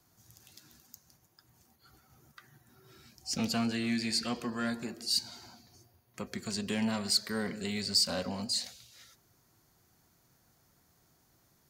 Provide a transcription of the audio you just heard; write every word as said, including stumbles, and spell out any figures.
Sometimes they use these upper brackets, but because it didn't have a skirt, they use the side ones.